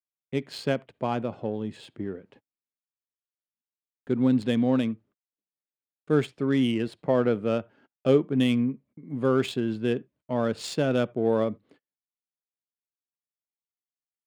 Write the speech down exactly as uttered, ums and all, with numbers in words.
except by the Holy Spirit. Good Wednesday morning. Verse three is part of the opening verses that are a setup or a